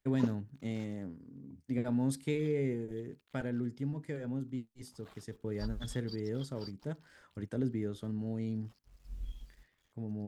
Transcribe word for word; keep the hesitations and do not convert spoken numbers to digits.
Bueno, eh, digamos que para el último que habíamos visto que se podían hacer videos ahorita, ahorita los videos son muy, como